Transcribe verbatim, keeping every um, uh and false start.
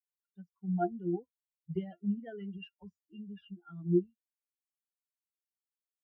das Kommando der Niederländisch-Ostindischen Armee